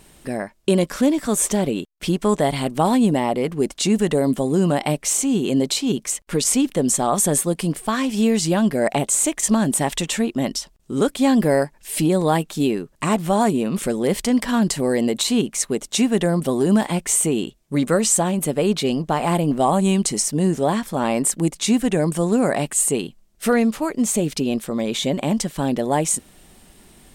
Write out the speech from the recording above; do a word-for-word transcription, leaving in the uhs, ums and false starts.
In a clinical study, people that had volume added with Juvederm Voluma X C in the cheeks perceived themselves as looking five years younger at six months after treatment. Look younger, feel like you. Add volume for lift and contour in the cheeks with Juvederm Voluma X C. Reverse signs of aging by adding volume to smooth laugh lines with Juvederm Volure X C. For important safety information and to find a license...